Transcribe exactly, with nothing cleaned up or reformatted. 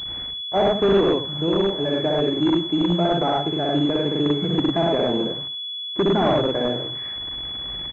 अब चलो दो लड़का लड़की तीन बार बाप की शादी कर सके, इसमें कितना प्यार होगा, कितना और बताया।